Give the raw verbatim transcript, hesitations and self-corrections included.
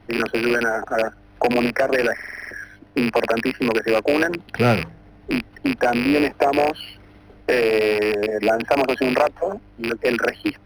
que nos ayuden a, a comunicarle a la gente. Es importantísimo que se vacunen. Claro. Y, y también estamos, eh, lanzamos hace un rato el, el registro